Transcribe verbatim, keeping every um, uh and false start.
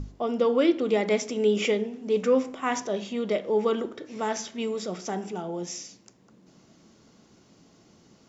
On the way to their destination, they drove past a hill that overlooked vast fields of sunflowers.